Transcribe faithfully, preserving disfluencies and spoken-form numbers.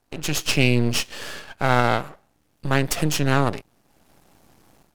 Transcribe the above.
just change uh, my intentionality.